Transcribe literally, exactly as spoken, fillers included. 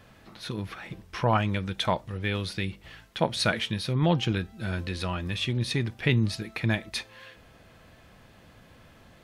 sort of prying of the top reveals the top section. It's a modular uh, design. This, you can see the pins that connect